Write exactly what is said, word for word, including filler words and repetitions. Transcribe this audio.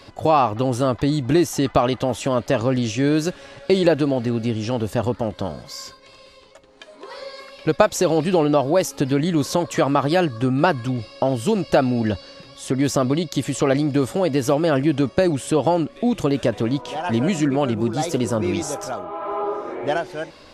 Croire dans un pays blessé par les tensions interreligieuses et il a demandé aux dirigeants de faire repentance. Le pape s'est rendu dans le nord-ouest de l'île au sanctuaire marial de Madhu, en zone tamoule. Ce lieu symbolique qui fut sur la ligne de front est désormais un lieu de paix où se rendent, outre les catholiques, les musulmans, les bouddhistes et les hindouistes.